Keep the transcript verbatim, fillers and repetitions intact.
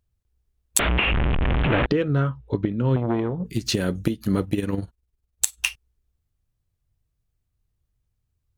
Latina obino yweyo I ci abic mabino.